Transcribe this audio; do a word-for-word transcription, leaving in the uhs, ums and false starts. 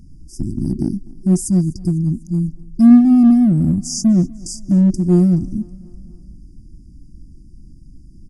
Finally, he said gallantly, only an arrow shoots into the air.